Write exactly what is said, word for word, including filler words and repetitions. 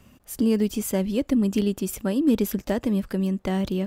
Следуйте советам и делитесь своими результатами в комментариях.